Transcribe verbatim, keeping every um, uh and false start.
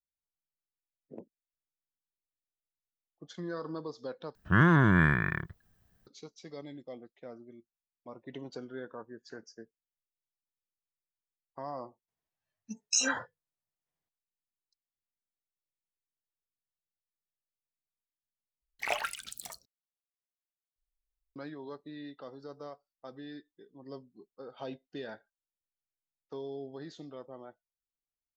कुछ नहीं यार, मैं बस बैठा था। अच्छे अच्छे गाने निकाल रखे हैं आजकल, मार्केट में चल रहे हैं काफी अच्छे अच्छे। हाँ नहीं होगा कि काफी ज्यादा अभी मतलब हाइप पे है, तो वही सुन रहा था मैं।